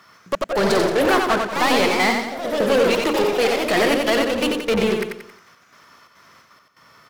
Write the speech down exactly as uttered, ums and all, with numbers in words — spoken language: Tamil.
கொஞ்சம் ஒழுங்கா போட்டா என்ன, வீட்டு குப்பையில கிளறி கிளறி வேண்டியிருக்கு.